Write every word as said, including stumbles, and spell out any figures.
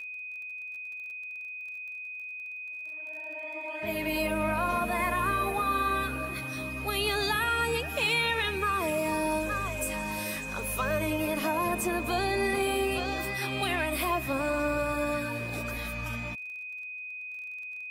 Baby, you're all that I want. When you're lying here in my arms, I'm finding it hard to believe we're in heaven.